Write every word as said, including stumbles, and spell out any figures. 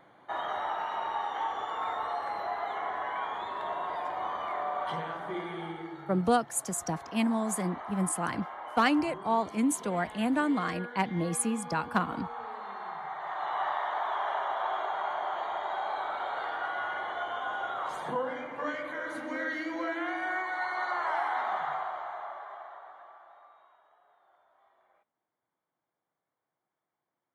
From books to stuffed animals and even slime. Find it all in-store and online at Macy's dot com. Spring Breakers, where you at?